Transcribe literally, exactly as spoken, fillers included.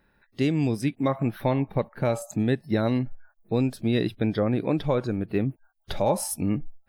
dem Musikmachen von Podcast mit Jan und mir. Ich bin Johnny und heute mit dem Thorsten.